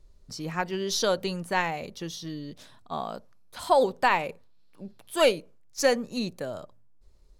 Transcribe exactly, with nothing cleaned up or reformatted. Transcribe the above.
其实它就是设定在就是呃后代最争议的